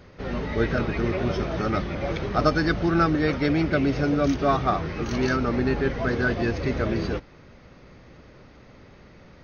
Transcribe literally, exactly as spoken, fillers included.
गोंयकार भितर वचूंक शकचो ना। आतां तेजे पूर्ण म्हणजे गेमींग कमिशन जो आमचो आहा, we have nominated by the GST commission.